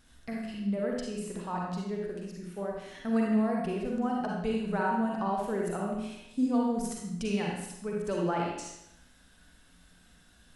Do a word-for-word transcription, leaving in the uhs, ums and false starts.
Eric had never tasted hot ginger cookies before, and when Nora gave him one, a big round one all for his own, he almost danced with delight.